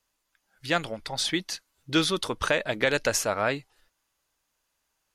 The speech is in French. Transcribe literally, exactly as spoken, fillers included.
Viendront ensuite deux autres prêts à Galatasaray.